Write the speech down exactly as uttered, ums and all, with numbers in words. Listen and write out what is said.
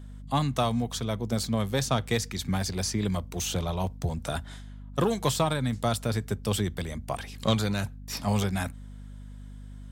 antaumuksella ja kuten sanoin Vesa Keskismäisillä silmäpusseilla loppuun tää runkosarja, niin päästään sitten tosipelien pariin. On se nätti. On se nätti.